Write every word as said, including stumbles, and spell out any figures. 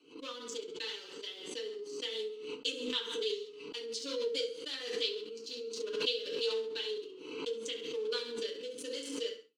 granted bail then, so say in custody until this Thursday when he's due to appear at the Old Bailey in central London. His solicitor